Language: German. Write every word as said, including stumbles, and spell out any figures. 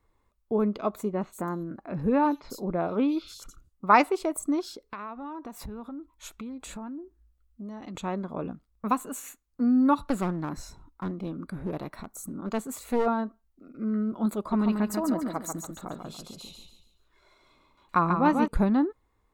Und ob sie das dann hört oder riecht, weiß ich jetzt nicht, aber das Hören spielt schon eine entscheidende Rolle. Was ist noch besonders an dem Gehör der Katzen? Und das ist für mh, unsere Kommunikation, Kommunikation mit Katzen, Katzen total wichtig. Aber, aber sie können